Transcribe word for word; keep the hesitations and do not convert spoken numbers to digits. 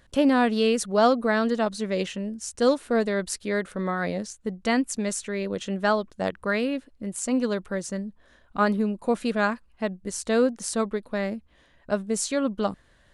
Thénardier's well-grounded observation still further obscured for Marius the dense mystery which enveloped that grave and singular person on whom Courfeyrac had bestowed the sobriquet of Monsieur Leblanc.